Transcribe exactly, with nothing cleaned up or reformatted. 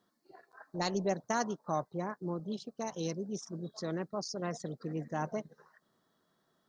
La libertà di copia, modifica e ridistribuzione possono essere utilizzate